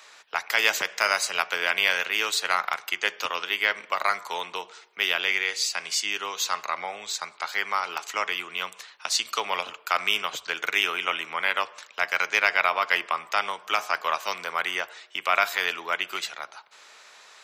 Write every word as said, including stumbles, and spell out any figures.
Las calles afectadas en la pedanía de Río serán Arquitecto Rodríguez, Barranco Hondo, Villalegre, San Isidro, San Ramón, Santa Gema, Las Flores y Unión, así como los caminos del Río y los Limoneros, la carretera Caravaca y Pantano, Plaza Corazón de María y paraje de Lugarico y Serrata.